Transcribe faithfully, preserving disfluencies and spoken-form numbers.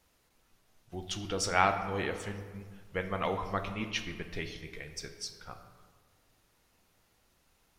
Wozu das Rad neu erfinden, wenn man auch Magnetschwebetechnik einsetzen kann?